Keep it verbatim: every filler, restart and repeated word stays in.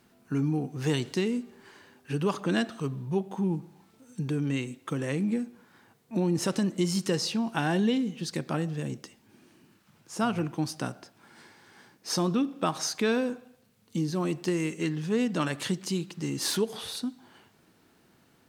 le mot « vérité », je dois reconnaître que beaucoup de mes collègues ont une certaine hésitation à aller jusqu'à parler de vérité. Ça, je le constate. Sans doute parce qu'ils ont été élevés dans la critique des sources,